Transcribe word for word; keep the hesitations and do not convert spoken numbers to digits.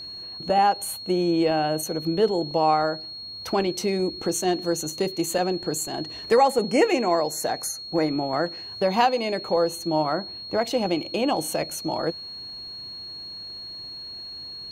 That's the uh, sort of middle bar, twenty-two percent versus fifty-seven percent. They're also giving oral sex way more. They're having intercourse more. They're actually having anal sex more.